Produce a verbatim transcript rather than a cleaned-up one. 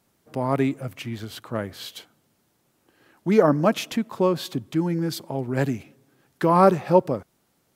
body of Jesus Christ. We are much too close to doing this already. God help us.